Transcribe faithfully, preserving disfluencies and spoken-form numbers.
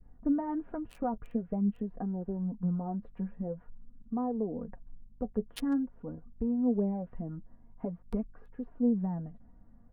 The man from Shropshire ventures another remonstrative, "My lord," but the Chancellor, being aware of him, has dexterously vanished.